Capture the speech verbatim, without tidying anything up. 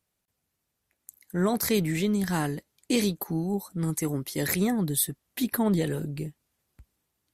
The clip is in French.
L'entrée du général Héricourt n'interrompit rien de ce piquant dialogue.